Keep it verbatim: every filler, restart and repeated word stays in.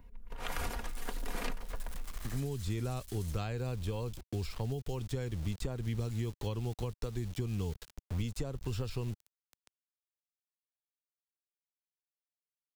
জেলা ও দায়রা জজ ও সমপর্যায়ের বিচার বিভাগীয় কর্মকর্তাদের জন্য বিচার প্রশাসন